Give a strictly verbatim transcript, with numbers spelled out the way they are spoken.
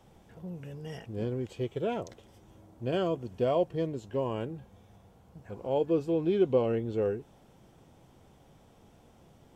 Holding that. Then we take it out. Now the dowel pin is gone, and all those little needle bearings are